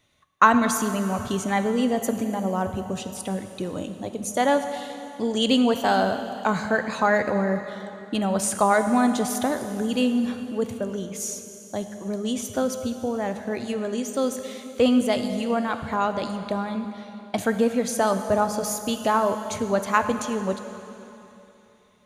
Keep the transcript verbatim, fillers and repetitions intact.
I'm receiving more peace. And I believe that's something that a lot of people should start doing. Like, instead of leading with a, a hurt heart or, you know, a scarred one, just start leading with release. Like, release those people that have hurt you, release those things that you are not proud that you've done, and forgive yourself, but also speak out to what's happened to you and what